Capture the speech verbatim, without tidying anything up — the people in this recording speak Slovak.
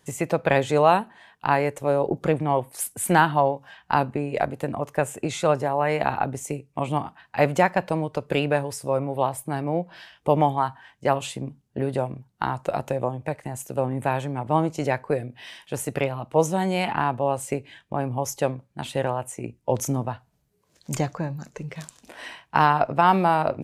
Ty si to prežila a je tvojou úprimnou snahou, aby, aby ten odkaz išiel ďalej a aby si možno aj vďaka tomuto príbehu svojmu vlastnému pomohla ďalším ľuďom. A to, a to je veľmi pekné, ja si to veľmi vážim a veľmi ti ďakujem, že si prijala pozvanie a bola si môjim hosťom našej relácii odznova. Ďakujem, Martinka. A vám,